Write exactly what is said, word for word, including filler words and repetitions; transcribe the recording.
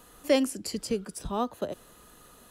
Thanks to TikTok for